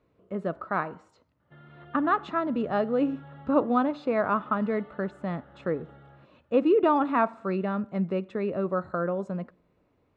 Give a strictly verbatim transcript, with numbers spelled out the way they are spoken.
is of Christ. I'm not trying to be ugly, but want to share one hundred percent truth. If you don't have freedom and victory over hurdles in the